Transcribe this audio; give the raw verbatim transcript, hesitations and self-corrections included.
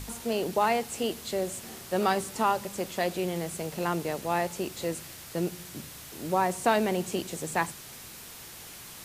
Ask me, why are teachers the most targeted trade unionists in Colombia? Why are teachers the, why are so many teachers assassinated?